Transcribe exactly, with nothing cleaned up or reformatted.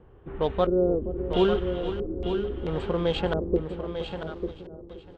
proper full full information आपको information आपको